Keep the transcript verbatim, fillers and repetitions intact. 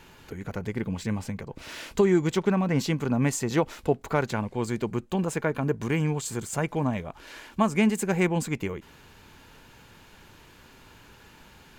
という言い方できるかもしれませんけど、という愚直なまでにシンプルなメッセージをポップカルチャーの洪水とぶっ飛んだ世界観でブレインウォッシュする最高な映画。まず現実が平凡すぎてよい。